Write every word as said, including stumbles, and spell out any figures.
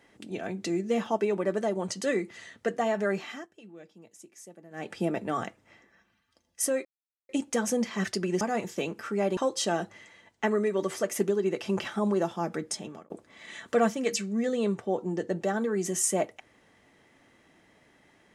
you know, do their hobby or whatever they want to do, but they are very happy working at six, seven and eight p.m. at night. So it doesn't have to be this. I don't think creating culture and remove all the flexibility that can come with a hybrid team model. But I think it's really important that the boundaries are set